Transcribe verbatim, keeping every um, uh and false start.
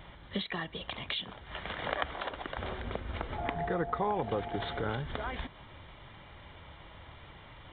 There's got to be a connection. I got a call about this guy.